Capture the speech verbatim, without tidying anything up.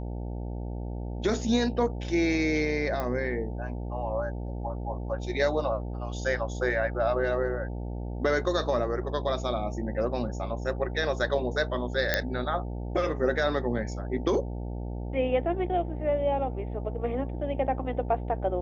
Yo siento que, a ver, ay, no, a ver, ¿cuál, cuál- cuál sería bueno? No sé, no sé, ay, a ver, a ver, beber Coca-Cola, beber Coca-Cola salada, si me quedo con esa, no sé por qué, no sé cómo sepa, no sé, no nada, pero prefiero quedarme con esa. ¿Y tú? Sí, yo también creo que sería lo mismo, porque imagínate tú que estás comiendo pasta cruda.